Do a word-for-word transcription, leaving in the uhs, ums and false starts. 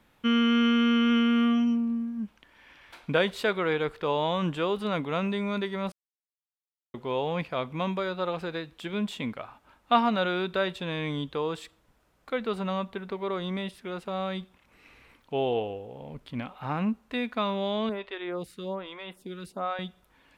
第一チャクラを開くと上手なグランディングができます。ひゃくまんばい働かせて自分自身が母なる大地のエネルギーとしっかりとつながっているところをイメージしてください。大きな安定感を得ている様子をイメージしてください。